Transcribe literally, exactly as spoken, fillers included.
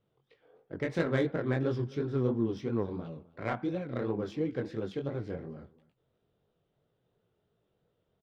Aquest servei permet les opcions de devolució normal, ràpida, renovació i cancel·lació de reserva.